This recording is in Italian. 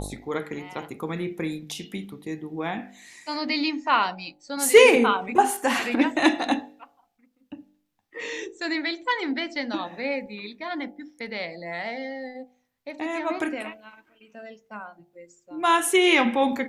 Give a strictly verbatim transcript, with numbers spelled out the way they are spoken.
sicura che li tratti come dei principi, tutti e due. Sono degli infami, sono degli Sì, infami. basta. Questi ragazzi sono infami. Sono in- il cane invece no, vedi, il cane è più fedele. È, Eh, ma effettivamente è perché? una qualità del cane questa. Ma sì, è un po' un